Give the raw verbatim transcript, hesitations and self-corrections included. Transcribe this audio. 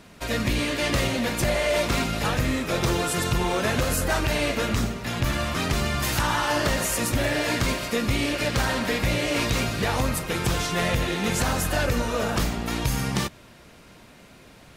Denn wir nehmen täglich eine Überdosis pure Lust am Leben. Alles ist möglich, denn wir bleiben beweglich. Ja, uns bringt so schnell nichts aus der Ruhe.